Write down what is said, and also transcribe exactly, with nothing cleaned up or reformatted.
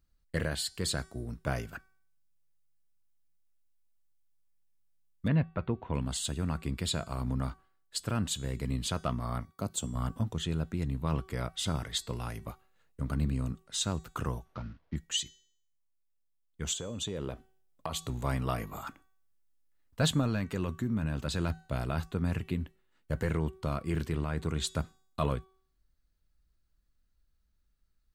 Eräs kesäkuun päivä. Menepä Tukholmassa jonakin kesäaamuna Strandsvägenin satamaan katsomaan, onko siellä pieni valkea saaristolaiva, jonka nimi on Saltkråkan yksi. Jos se on siellä, astu vain laivaan. Täsmälleen kello kymmeneltä se läppää lähtömerkin ja peruuttaa irti laiturista, aloittaa